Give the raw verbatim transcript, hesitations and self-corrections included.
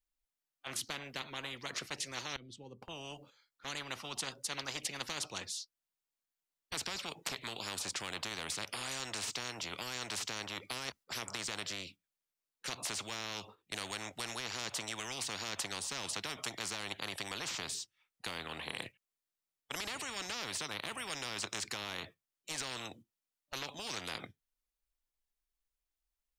and spend that money retrofitting their homes while the poor can't even afford to turn on the heating in the first place. I suppose what Kit Malthouse is trying to do there is say, I understand you, I understand you, I have these energy cuts as well. You know, when, when we're hurting you, we're also hurting ourselves. So don't think there's any, anything malicious going on here. But I mean, everyone knows, don't they? Everyone knows that this guy is on a lot more than them.